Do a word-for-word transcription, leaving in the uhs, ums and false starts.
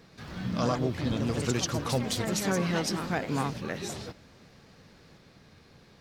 I like walking in a little village called Compton. The Surrey Hills are quite marvellous.